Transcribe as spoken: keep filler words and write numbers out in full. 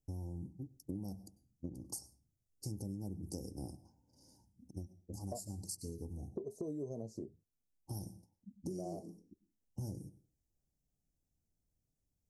あのまあ、喧嘩になるみたいな、ね、お話なんですけれども。そ, そういう話。はい。で、はい。